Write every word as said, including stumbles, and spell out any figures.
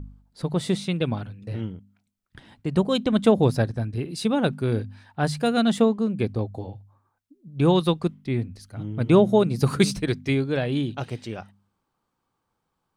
そこ出身でもあるんで、うん、でどこ行っても重宝されたんで、しばらく足利の将軍家とこう両属っていうんですか、まあ、両方に属してるっていうぐらい、明智が